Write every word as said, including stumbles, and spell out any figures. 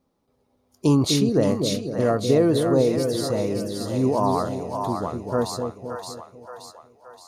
In Chile, there are various ways to say "you are" to one person.